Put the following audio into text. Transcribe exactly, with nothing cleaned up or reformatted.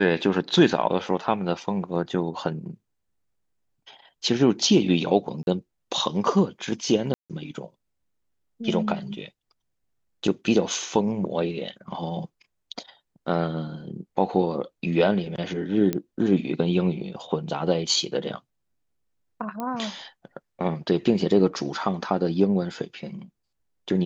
对，就是最早的时候，他们的风格就很，其实就介于摇滚跟朋克之间的这么一种一种感嗯觉，就比较疯魔一点。然后，嗯，包括语言里面是日日语跟英语混杂在一起的这样。啊，嗯，对，并且这个主唱他的英文水平，就你